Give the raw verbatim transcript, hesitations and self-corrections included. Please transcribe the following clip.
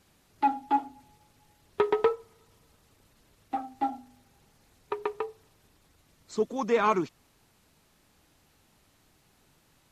そこである